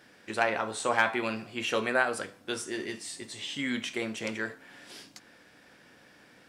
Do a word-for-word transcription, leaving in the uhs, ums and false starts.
Because I, I was so happy when he showed me that. I was like, this it's it's a huge game changer.